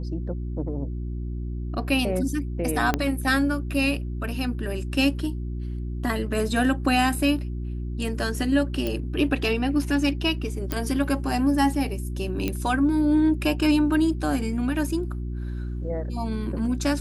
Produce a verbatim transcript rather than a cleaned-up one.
saborcito. Ok, entonces estaba Este, pensando que, por ejemplo, el queque, tal vez yo lo pueda hacer y entonces lo que, y porque a mí me gusta hacer queques, entonces lo que podemos hacer es que me formo un queque bien bonito del número cinco con cierto. muchas